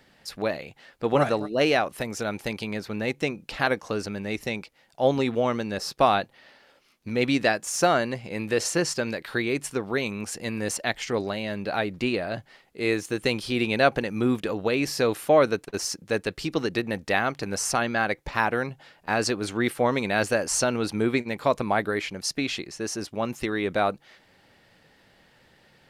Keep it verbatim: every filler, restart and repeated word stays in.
way. But one right, of the right. layout things that I'm thinking is when they think cataclysm and they think only warm in this spot, maybe that sun in this system that creates the rings in this extra land idea is the thing heating it up, and it moved away so far that the, that the people that didn't adapt and the cymatic pattern as it was reforming and as that sun was moving, they call it the migration of species. This is one theory about